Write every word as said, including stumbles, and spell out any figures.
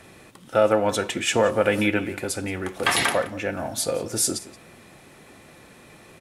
The other ones are too short, but I need them because I need a replacement part in general. So this is